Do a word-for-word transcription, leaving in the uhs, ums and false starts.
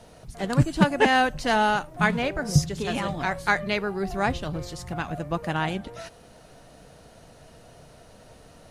And then we can talk about uh, our neighbor, who just has a, our, our neighbor Ruth Reichel, who's just come out with a book on I.